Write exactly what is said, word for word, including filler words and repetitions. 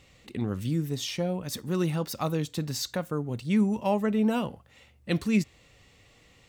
and review this show, as it really helps others to discover what you already know. And please